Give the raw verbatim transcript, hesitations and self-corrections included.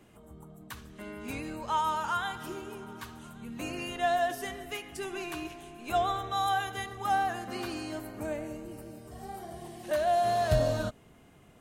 You are our King, you lead us in victory, you're more than worthy of praise. Oh.